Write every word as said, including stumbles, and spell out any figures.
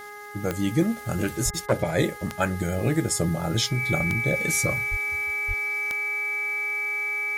Überwiegend handelt es sich dabei um Angehörige des somalischen Clan der Issa.